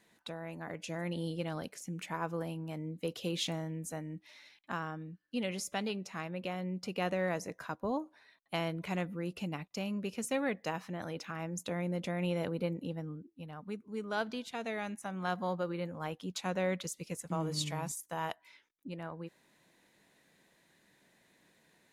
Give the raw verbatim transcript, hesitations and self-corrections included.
during our journey, you know, like some traveling and vacations and, um, you know, just spending time again together as a couple and kind of reconnecting, because there were definitely times during the journey that we didn't even, you know, we, we loved each other on some level, but we didn't like each other just because of all mm. the stress that, you know, we